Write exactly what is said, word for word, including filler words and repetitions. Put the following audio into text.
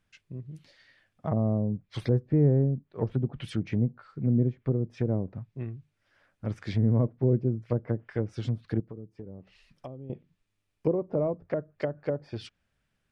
Mm-hmm. А впоследствие, още докато си ученик, намираш първата си работа. Mm-hmm. Разкажи ми малко повече за това как всъщност откри първата си работа. Ами, първата работа как, как, как се